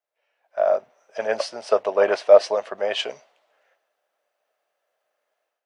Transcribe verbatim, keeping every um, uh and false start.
uh, an instance of the latest vessel information.